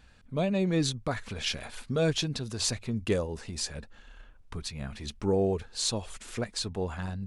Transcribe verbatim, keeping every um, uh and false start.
"My name is Baklashef, merchant of the Second Guild," he said, putting out his broad, soft, flexible hand